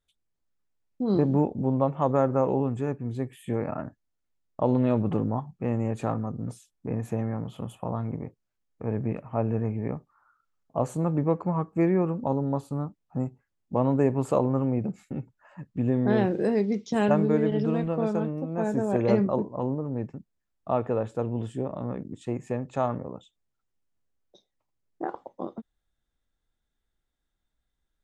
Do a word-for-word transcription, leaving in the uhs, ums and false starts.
Ve Hmm. bu bundan haberdar olunca hepimize küsüyor yani. Alınıyor bu duruma. Beni niye çağırmadınız? Beni sevmiyor musunuz falan gibi. Böyle bir hallere giriyor. Aslında bir bakıma hak veriyorum alınmasına. Hani bana da yapılsa alınır mıydım? Bilemiyorum. Evet, evet, bir Sen kendini böyle bir yerine durumda mesela koymakta nasıl fayda var. hissederdin? Al- Empati. alınır mıydın? Arkadaşlar buluşuyor ama şey seni çağırmıyorlar. Ya,